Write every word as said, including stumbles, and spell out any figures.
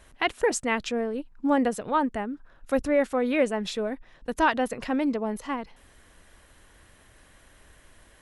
At first, naturally, one doesn't want them. For three or four years, I'm sure, the thought doesn't come into one's head.